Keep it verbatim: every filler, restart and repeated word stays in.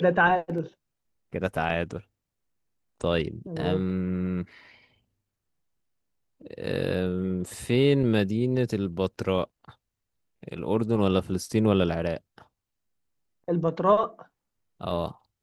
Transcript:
ده تعادل. كده تعادل. طيب تمام. أم... أم... فين مدينة البتراء؟ الأردن ولا فلسطين ولا العراق؟ البتراء. اه.